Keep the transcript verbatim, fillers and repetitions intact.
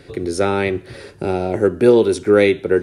and design. Uh, her build is great, but her